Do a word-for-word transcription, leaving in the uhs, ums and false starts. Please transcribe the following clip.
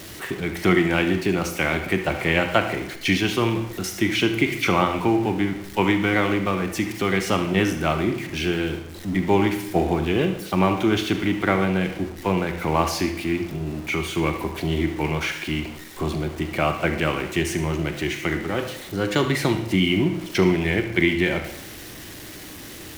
ktorý nájdete na stránke takej a takej. Čiže som z tých všetkých článkov povyberal iba veci, ktoré sa mne zdali, že by boli v pohode. A mám tu ešte pripravené úplné klasiky, čo sú ako knihy, ponožky, kozmetika a tak ďalej. Tie si môžeme tiež prebrať. Začal by som tým, čo mne príde ako